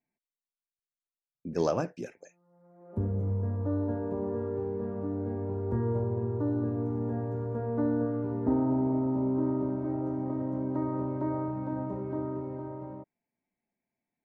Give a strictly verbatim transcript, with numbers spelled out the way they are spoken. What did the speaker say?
Глава первая.